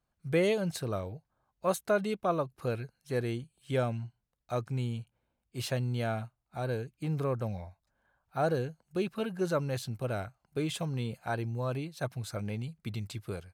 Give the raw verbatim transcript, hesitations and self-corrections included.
बे ओनसोलाव अष्टादिक्पालकफोर जेरै यम, अग्नि, ईशान्या आरो इन्द्र दङ, आरो बैफोर गोजाम नेरसोनफोरा बै समनि आरिमुआरि जाफुंसारनायनि बिदिन्थिफोर।